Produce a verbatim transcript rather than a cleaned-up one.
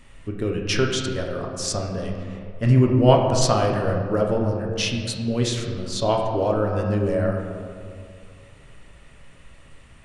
would go to church together on Sunday, and he would walk beside her and revel in her cheeks moist from the soft water and the new air.